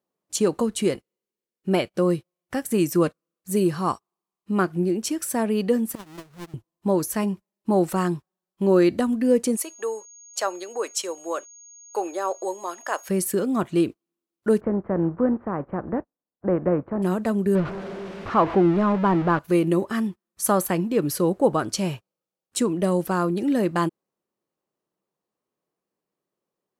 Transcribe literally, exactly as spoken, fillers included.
Triệu câu chuyện. Mẹ tôi, các dì ruột, dì họ mặc những chiếc sari đơn giản màu hồng, màu xanh, màu vàng, ngồi đong đưa trên xích đu trong những buổi chiều muộn, cùng nhau uống món cà phê sữa ngọt lịm. Đôi chân trần vươn trải chạm đất để đẩy cho nó đong đưa. Họ cùng nhau bàn bạc về nấu ăn, so sánh điểm số của bọn trẻ, chụm đầu vào những lời bàn